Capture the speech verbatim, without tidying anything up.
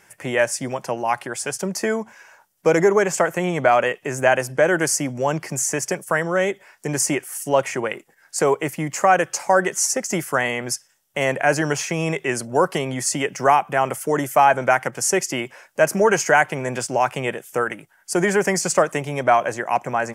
F P S you want to lock your system to. But a good way to start thinking about it is that it's better to see one consistent frame rate than to see it fluctuate. So if you try to target sixty frames, and as your machine is working, you see it drop down to forty-five and back up to sixty, that's more distracting than just locking it at thirty. So these are things to start thinking about as you're optimizing